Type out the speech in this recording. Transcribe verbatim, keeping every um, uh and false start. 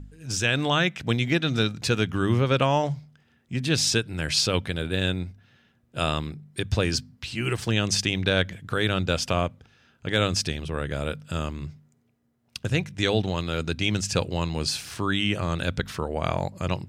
zen-like. When you get into to the groove of it all, you're just sitting there soaking it in. Um, it plays beautifully on Steam Deck, great on desktop. I got it on Steam is where I got it. Um, I think the old one, uh, the Demon's Tilt one, was free on Epic for a while. I don't